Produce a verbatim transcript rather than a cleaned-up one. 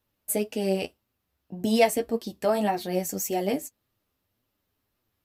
Sé que vi hace poquito en las redes sociales